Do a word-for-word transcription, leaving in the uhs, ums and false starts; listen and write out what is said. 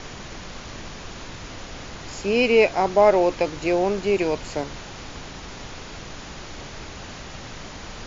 Серия оборота, где он дерется.